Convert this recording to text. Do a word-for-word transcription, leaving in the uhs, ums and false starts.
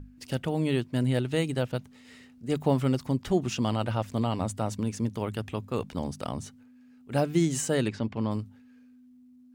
kartonger ut med en hel vägg därför att det kom från ett kontor som man hade haft någon annanstans men liksom inte orkat plocka upp någonstans. Och det här visar ju liksom på någon